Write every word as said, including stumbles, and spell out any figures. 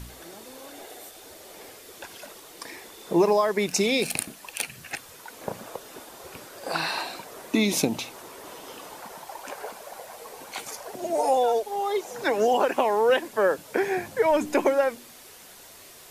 A little R B T. Decent. Whoa! What a ripper! He almost tore that